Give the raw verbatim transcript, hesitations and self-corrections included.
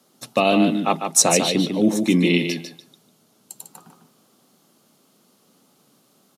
Laufbahnabzeichen aufgenäht.